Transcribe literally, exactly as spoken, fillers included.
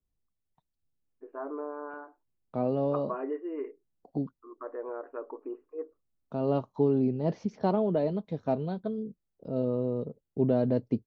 Ke sana apa Kalau aja sih ku- tempat yang harus aku visit? kalau kuliner sih sekarang udah enak ya karena kan eh, udah ada